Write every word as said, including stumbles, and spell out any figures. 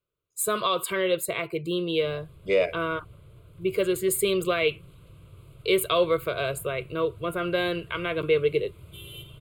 some alternative to academia. Yeah. Uh, because it just seems like it's over for us. Like, nope, once I'm done, I'm not going to be able to get a